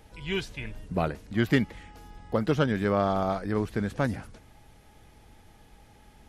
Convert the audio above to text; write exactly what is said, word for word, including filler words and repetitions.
Justin. Vale, Justin, ¿cuántos años lleva lleva usted en España?